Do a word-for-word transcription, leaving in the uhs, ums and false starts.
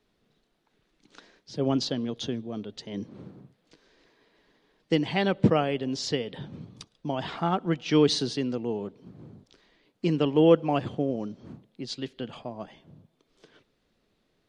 So First Samuel two, one to ten. Then Hannah prayed and said, "My heart rejoices in the Lord. In the Lord my horn is lifted high.